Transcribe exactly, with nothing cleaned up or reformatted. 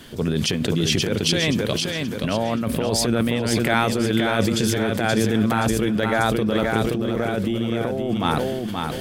quello del centodieci per cento, non fosse da meno il caso del vice segretario del Mastro indagato dalla Procura di Roma.